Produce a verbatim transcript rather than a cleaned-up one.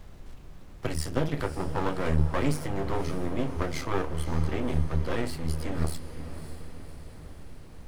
Председатель, как мы полагаем, поистине должен иметь большое усмотрение, пытаясь вести нас